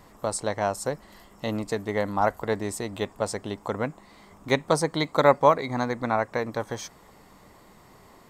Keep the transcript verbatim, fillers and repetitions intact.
pass লেখা আছে এই নিচের দিকে আমি মার্ক করে দিয়েছি গেট পাসে ক্লিক করবেন গেট পাসে ক্লিক করার পর এখানে দেখবেন আরেকটা ইন্টারফেস